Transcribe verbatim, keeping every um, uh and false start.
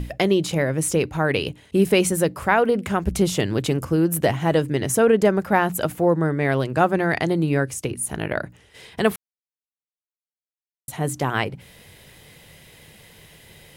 any chair of a state party. He faces a crowded competition, which includes the head of Minnesota Democrats, a former Maryland governor, and a New York state senator. And a has died.